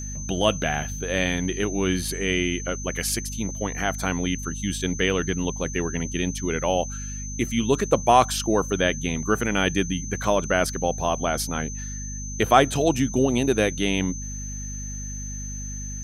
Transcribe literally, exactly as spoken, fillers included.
bloodbath, and it was a, a like a sixteen point halftime lead for Houston. Baylor didn't look like they were going to get into it at all. If you look at the box score for that game, Griffin and I did the, the college basketball pod last night. If I told you going into that game